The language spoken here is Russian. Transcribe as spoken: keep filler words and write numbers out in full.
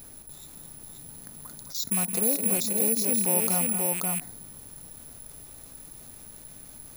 смотреть доспехи бога